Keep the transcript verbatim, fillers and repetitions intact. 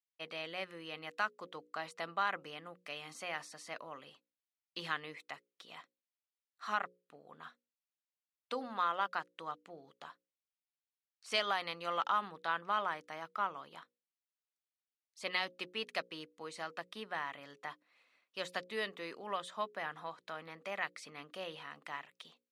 D V D-levyjen ja takkutukkaisten Barbien nukkejen seassa se oli. Ihan yhtäkkiä. Harppuuna. Tummaa lakattua puuta. Sellainen, jolla ammutaan valaita ja kaloja. Se näytti pitkäpiippuiselta kivääriltä, josta työntyi ulos hopeanhohtoinen teräksinen keihäänkärki.